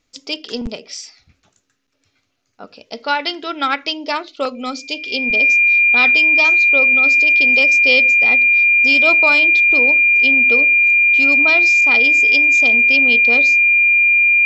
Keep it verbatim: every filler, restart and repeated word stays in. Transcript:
Prognostic Index. Okay, according to Nottingham's Prognostic Index, Nottingham's Prognostic Index states that zero point two into tumor size in centimeters